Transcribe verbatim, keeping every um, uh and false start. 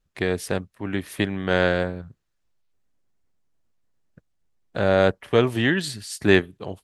que c'est un peu le film euh, euh, twelve Years Slave.